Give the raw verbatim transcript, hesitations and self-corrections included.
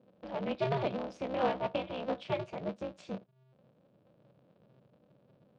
团队真的很用心，没有让它变成一个圈钱的机器。